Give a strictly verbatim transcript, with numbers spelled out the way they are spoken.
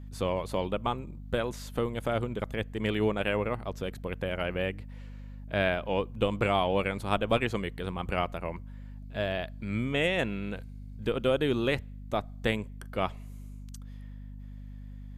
så sålde man päls för ungefär hundratrettio miljoner euro, alltså exportera iväg. Eh, och de bra åren så hade det varit så mycket som man pratar om. Eh, men då, då är det ju lätt att tänka